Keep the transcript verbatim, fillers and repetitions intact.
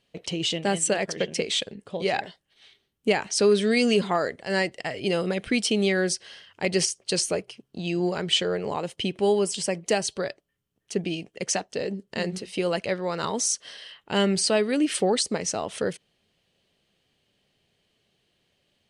expectation. That's the, the expectation. Culture. Yeah. Yeah. So it was really hard. And I, I, you know, in my preteen years, I just, just like you, I'm sure, and a lot of people, was just like desperate to be accepted and mm-hmm. to feel like everyone else. Um, so I really forced myself for